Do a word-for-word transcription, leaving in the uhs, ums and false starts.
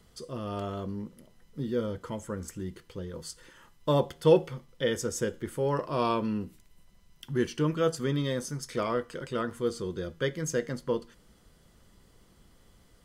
um, yeah, Conference League playoffs. Up top, as I said before, um, with Sturm Graz winning against Klagenfurt, so they are back in second spot.